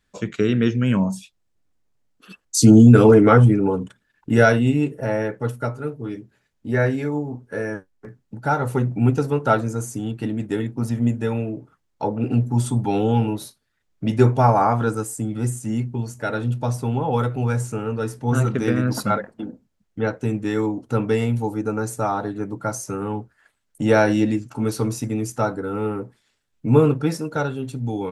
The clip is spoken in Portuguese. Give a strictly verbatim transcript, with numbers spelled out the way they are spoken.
Fiquei mesmo em off. Sim, não, eu imagino, mano. E aí, é, pode ficar tranquilo. E aí eu, é, cara, foi muitas vantagens assim que ele me deu. Ele, inclusive, me deu um, algum, um curso bônus, me deu palavras assim, versículos. Cara, a gente passou uma hora conversando. A Ah, esposa que dele, do benção. cara que me atendeu, também é envolvida nessa área de educação. E aí ele começou a me seguir no Instagram. Mano, pensa num cara de gente boa.